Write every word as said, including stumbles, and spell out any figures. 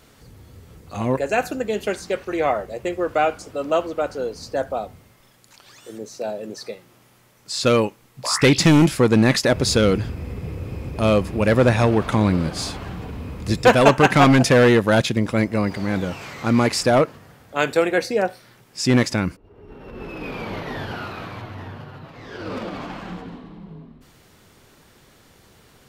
All because that's when the game starts to get pretty hard. I think we're about to, the level's about to step up in this uh, in this game. So stay tuned for the next episode of whatever the hell we're calling this. The developer commentary of Ratchet and Clank Going Commando. I'm Mike Stout. I'm Tony Garcia. See you next time.